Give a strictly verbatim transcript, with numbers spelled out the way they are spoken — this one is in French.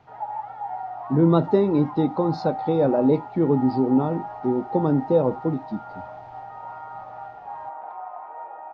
Le matin était consacré à la lecture du journal et aux commentaires politiques.